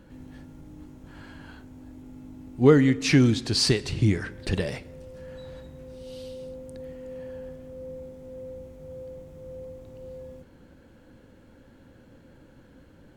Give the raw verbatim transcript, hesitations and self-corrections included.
where you choose to sit here today.